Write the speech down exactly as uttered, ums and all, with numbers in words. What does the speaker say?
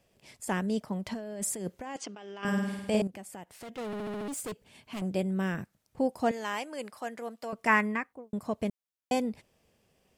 สามีของเธอสืบราชบัลลังก์เป็นกษัตริย์เฟเดริกที่สิบแห่งเดนมาร์กผู้คนหลายหมื่นคนรวมตัวกันณกรุงโคเปนเฮเกน